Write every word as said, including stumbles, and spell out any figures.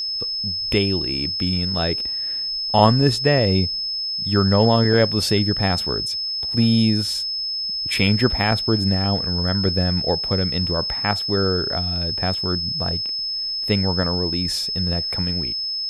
daily being like, on this day, you're no longer able to save your passwords. Please change your passwords now and remember them, or put them into our password, uh, password like thing we're going to release in the next coming week.